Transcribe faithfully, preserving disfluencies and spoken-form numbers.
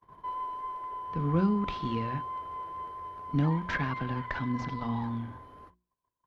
The road here, no traveler comes along.